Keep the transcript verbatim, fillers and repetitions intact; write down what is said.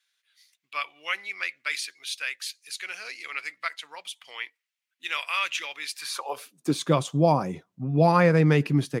But when you make basic mistakes, it's going to hurt you. And I think back to Rob's point, you know, our job is to sort of discuss why. Why are they making mistakes?